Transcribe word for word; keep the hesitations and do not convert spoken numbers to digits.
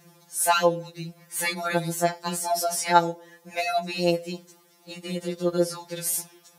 saúde, segurança, ação social, meio ambiente e dentre todas outras.